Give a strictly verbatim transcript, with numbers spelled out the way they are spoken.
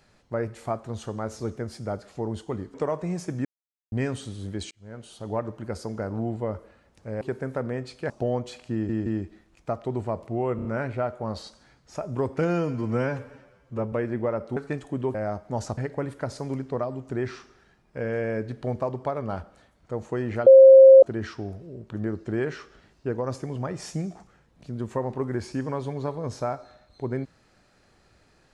vai de fato transformar essas oitenta cidades que foram escolhidas. O litoral tem recebido imensos investimentos, agora a duplicação Garuva, é, que atentamente que é a ponte que está todo vapor, né, já com as brotando, né, da Baía de Guaratuba, que a gente cuidou é a nossa requalificação do litoral do trecho é, de Pontal do Paraná. Então foi já o trecho, o primeiro trecho, e agora nós temos mais cinco que de forma progressiva nós vamos avançar, podendo